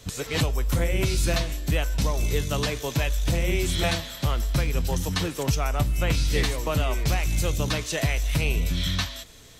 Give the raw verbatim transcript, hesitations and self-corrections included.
The killer with crazy. Death Row is the label that pays me. Unfadable, so please don't try to fake this. But uh, back to the lecture at hand.